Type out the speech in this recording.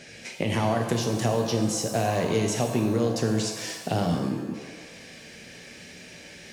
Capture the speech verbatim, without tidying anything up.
and how artificial intelligence uh, is helping realtors um,